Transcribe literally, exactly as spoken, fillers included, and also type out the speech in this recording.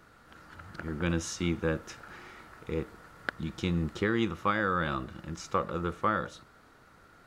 you're gonna see that it you can carry the fire around and start other fires.